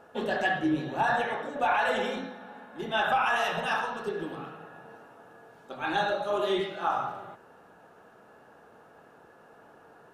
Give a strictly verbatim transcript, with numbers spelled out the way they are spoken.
متقدمين، وهذه عقوبة عليه لما فعل أثناء خطبة الجمعة. طبعا هذا القول ايش الآخر؟